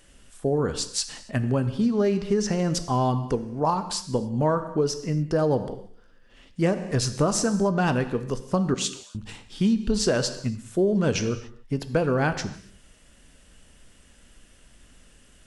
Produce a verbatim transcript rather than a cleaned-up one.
forests, and when he laid his hands on the rocks, the mark was indelible. Yet, as thus emblematic of the thunderstorm, he possessed in full measure its better attribute.